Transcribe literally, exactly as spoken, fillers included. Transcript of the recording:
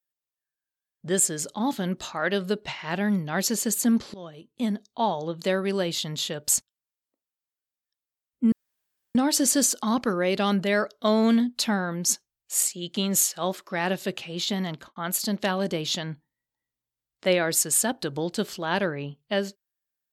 This is often part of the pattern narcissists employ in all of their relationships. Narcissists operate on their own terms, seeking self-gratification and constant validation. They are susceptible to flattery, as